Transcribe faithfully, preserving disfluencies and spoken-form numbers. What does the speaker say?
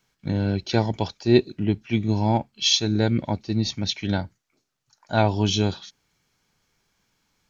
euh, qui a remporté le plus grand chelem en tennis masculin? A. Roger